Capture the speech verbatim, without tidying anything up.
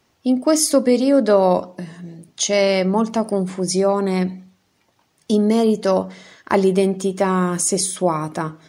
In questo periodo eh, c'è molta confusione in merito all'identità sessuata.